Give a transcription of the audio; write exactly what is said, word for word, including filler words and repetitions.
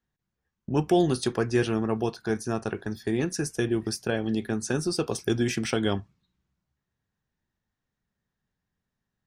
Мы полностью поддерживаем работу координатора Конференции с целью выстраивания консенсуса по следующим шагам.